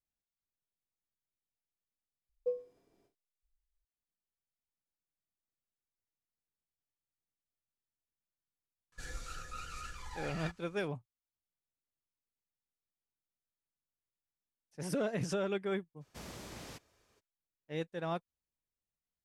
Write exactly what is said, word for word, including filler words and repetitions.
Pero no en tres D, po. Eso, eso es lo que voy, po. Este era más,